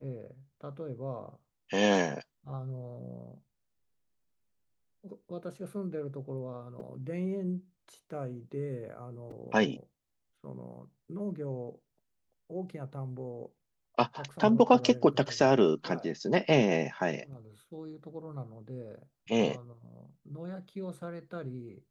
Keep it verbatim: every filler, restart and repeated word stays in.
ええ、例えば、ええ、あの、私が住んでるところはあの田園地帯で、あはい。の、その農業、大きな田んぼをあ、たくさん田んぼ持っておられるが結構たく方で、さんある感はい、じですね。ええ、はい。そうなんです。そういうところなので、あええ、の野焼きをされたり、